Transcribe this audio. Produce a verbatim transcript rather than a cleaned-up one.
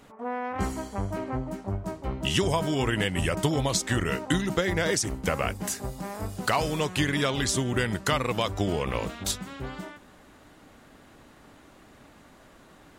Juha Vuorinen ja Tuomas Kyrö ylpeinä esittävät kaunokirjallisuuden karvakuonot.